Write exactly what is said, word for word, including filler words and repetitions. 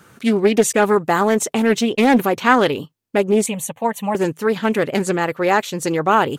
you rediscover balance, energy, and vitality. Magnesium supports more than three hundred enzymatic reactions in your body,